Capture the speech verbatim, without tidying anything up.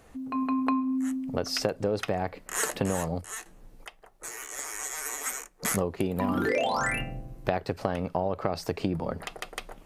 Let's set those back to normal. Low key, now I'm back to playing all across the keyboard.